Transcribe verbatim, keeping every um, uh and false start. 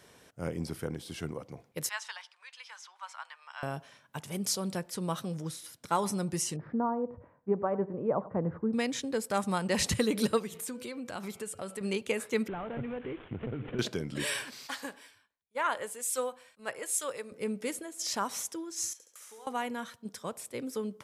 Insofern ist es schon in Ordnung. Jetzt wäre es vielleicht gemütlicher, sowas an einem äh, Adventssonntag zu machen, wo es draußen ein bisschen schneit. Wir beide sind eh auch keine Frühmenschen, das darf man an der Stelle, glaube ich, zugeben. Darf ich das aus dem Nähkästchen plaudern über dich? Verständlich. Ja, es ist so, man ist so im, im Business, schaffst du es vor Weihnachten trotzdem so ein